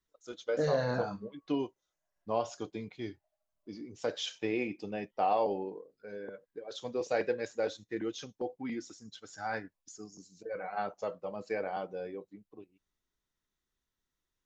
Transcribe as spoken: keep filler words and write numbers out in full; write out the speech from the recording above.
Se eu tivesse uma é... coisa muito, nossa, que eu tenho que insatisfeito, né, e tal, é, eu acho que quando eu saí da minha cidade do interior tinha um pouco isso, assim, tipo assim, ai, preciso zerar, sabe, dar uma zerada, aí eu vim pro Rio.